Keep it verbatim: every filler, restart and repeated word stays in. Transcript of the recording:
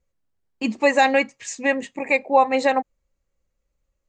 e depois à noite percebemos porque é que o homem já não.